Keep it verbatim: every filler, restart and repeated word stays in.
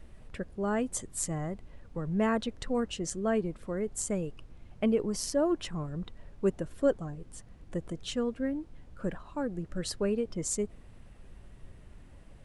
Trick lights, it said, were magic torches lighted for its sake, and it was so charmed with the footlights that the children could hardly persuade it to sit